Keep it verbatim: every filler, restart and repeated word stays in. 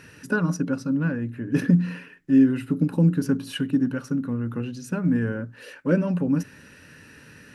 cristal, hein, ces personnes-là, et que et je peux comprendre que ça puisse choquer des personnes quand je, quand je dis ça, mais euh, ouais, non, pour moi,